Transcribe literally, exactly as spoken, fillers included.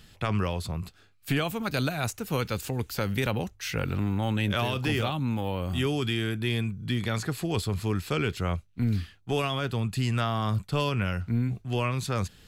bra och sånt. För jag har för mig att jag läste förut att folk så här virrar bort sig eller någon inte ja, går fram. Och... Jo, det är ju det är, det är ganska få som fullföljer tror jag. Mm. Våran, vad heter hon, Tina Turner, mm. våran svensk